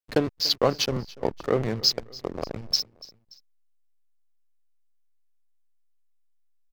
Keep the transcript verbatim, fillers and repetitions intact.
Strontium or chromium spectral lines.